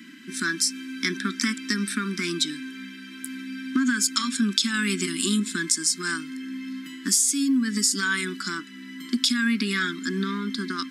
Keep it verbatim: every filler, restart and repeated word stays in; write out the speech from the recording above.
infants and protect them from danger. Mothers often carry their infants as well, as seen with this lion cub, to carry the young are known to adopt